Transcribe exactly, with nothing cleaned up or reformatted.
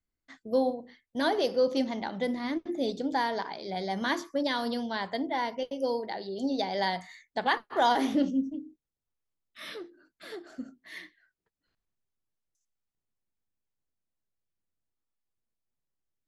gu nói về gu phim hành động trinh thám thì chúng ta lại lại lại match với nhau, nhưng mà tính ra cái gu đạo diễn như vậy là độc đắc rồi.